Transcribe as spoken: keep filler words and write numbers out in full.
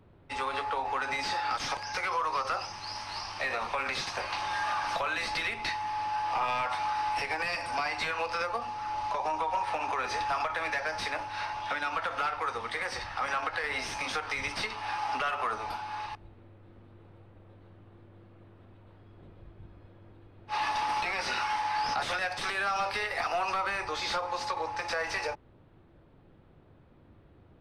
যোগাযোগটাও করে দিয়েছে। আর সব থেকে বড় কথা এই দেখো কল লিস্টটা, কল লিস্ট ডিলিট। আর এখানে মাই জিওর মধ্যে দেখো কখন কখন ফোন করেছে, নাম্বারটা আমি দেখাচ্ছি না, আমি নাম্বারটা ব্লার করে দেবো, ঠিক আছে? আমি নাম্বারটা এই স্ক্রিনশট দিয়ে দিচ্ছি, ব্লার করে দেবো। ঠিক আছে, আসলে অ্যাকচুয়ালি এরা আমাকে এমনভাবে দোষী সাব্যস্ত করতে চাইছে